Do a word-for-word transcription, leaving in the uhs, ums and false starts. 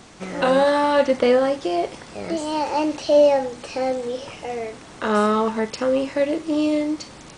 Oh, did they like it? Yes. Yeah, and Tatum's tummy hurt. Oh, her tummy hurt at the end?